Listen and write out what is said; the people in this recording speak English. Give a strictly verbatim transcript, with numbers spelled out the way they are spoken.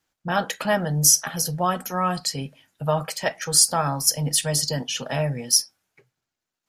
Mount Clemens has a wide variety of architectural styles in its residential areas.